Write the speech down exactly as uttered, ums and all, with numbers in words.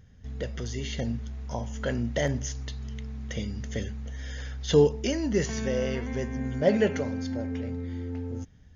deposition of condensed thin film. So in this way, with magnetron sputtering,